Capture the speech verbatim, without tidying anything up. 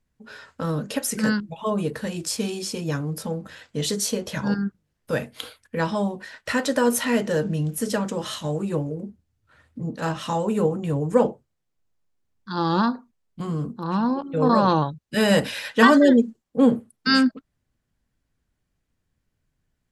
嗯，capsicum，嗯然后也可以切一些洋葱，也是切条。嗯，对，然后它这道菜的名字叫做蚝油，嗯呃，蚝油牛肉。哦嗯，蚝油牛肉。哦，对，然后呢，它是你嗯。嗯